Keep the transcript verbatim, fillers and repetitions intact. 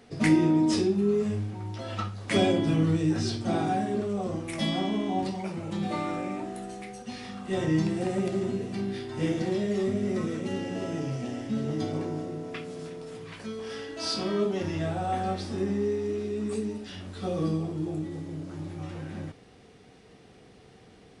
Give it to you, whether it's right or wrong. Yeah, yeah, yeah. So many obstacles.